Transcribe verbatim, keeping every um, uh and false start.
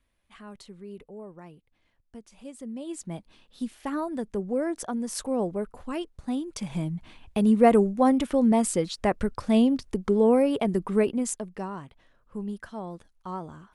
how to read or write, but to his amazement, he found that the words on the scroll were quite plain to him, and he read a wonderful message that proclaimed the glory and the greatness of God, whom he called Allah.